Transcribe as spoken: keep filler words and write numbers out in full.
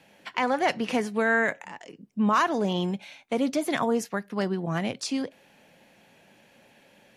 I love that because we're modeling that it doesn't always work the way we want it to.